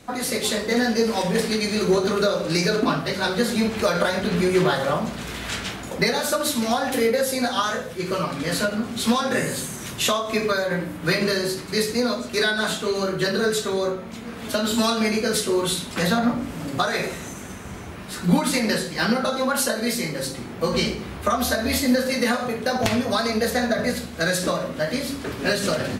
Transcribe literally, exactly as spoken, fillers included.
Section ten, and then obviously we will go through the legal context. I'm just give, uh, trying to give you background. There are some small traders in our economy, yes or no? Small traders, shopkeeper, vendors, this, you know, kirana store, general store, some small medical stores, yes or no? Alright. Goods industry, I'm not talking about service industry. Okay. From service industry, they have picked up only one industry, and that is restaurant. That is restaurant.